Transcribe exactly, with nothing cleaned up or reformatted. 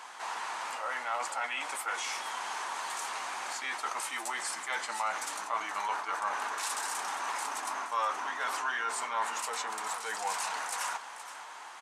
Alright, now it's time to eat the fish. See, it took a few weeks to catch them. I probably even look different. But we got three, that's enough, especially with this big one.